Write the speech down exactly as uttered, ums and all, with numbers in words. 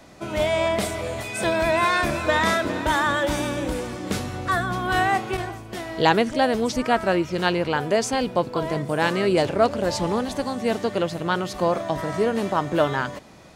La mezcla de música tradicional irlandesa, el pop contemporáneo y el rock resonó en este concierto que los hermanos Corr ofrecieron en Pamplona.